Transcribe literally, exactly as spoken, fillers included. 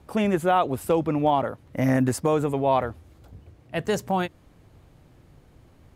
Clean this out with soap and water and dispose of the water. At this point,